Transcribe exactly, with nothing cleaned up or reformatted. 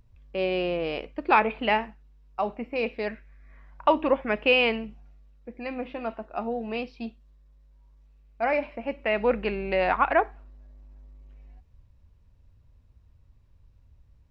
إيه تطلع رحلة او تسافر او تروح مكان، بتلم شنطك اهو ماشي رايح في حتة يا برج العقرب.